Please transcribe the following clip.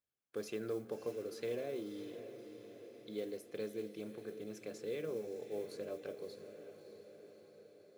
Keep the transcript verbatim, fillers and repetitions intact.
pues siendo un poco grosera y, y el estrés del tiempo que tienes que hacer o, o será otra cosa?